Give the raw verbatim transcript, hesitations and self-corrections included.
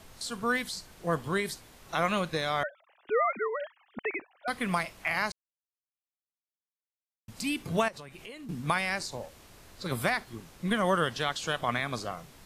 Or briefs or briefs. I don't know what they are. Stuck in my ass. Deep wet, like in my asshole. It's like a vacuum. I'm gonna order a jockstrap on Amazon.